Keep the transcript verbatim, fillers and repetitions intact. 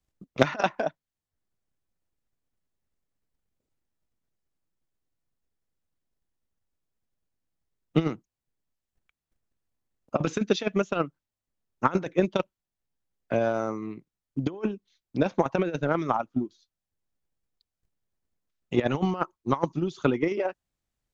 إمم. آه، بس أنت شايف مثلًا عندك إنتر آمم، دول ناس مُعتمدة تمامًا على الفلوس. يعني هُم معاهم فلوس خليجية